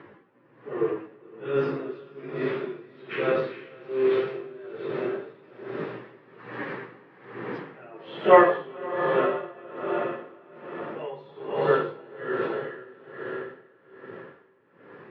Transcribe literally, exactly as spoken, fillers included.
for the business we need to suggest losing as an I'll start with